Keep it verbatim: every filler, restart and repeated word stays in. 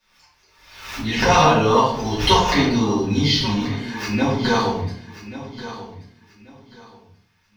Il part alors au Torpedo Nijni Novgorod.